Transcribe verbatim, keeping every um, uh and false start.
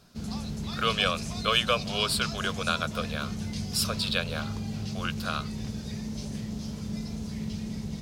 그러면 너희가 무엇을 보려고 나갔더냐? 선지자냐? 옳다.